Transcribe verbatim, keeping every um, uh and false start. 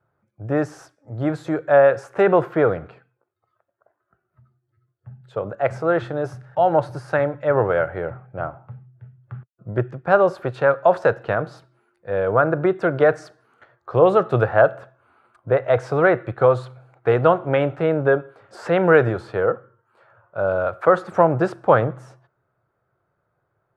this gives you a stable feeling. So the acceleration is almost the same everywhere here now. With the pedals which have offset cams, uh, when the beater gets closer to the head, they accelerate because they don't maintain the same radius here. Uh, first, from this point,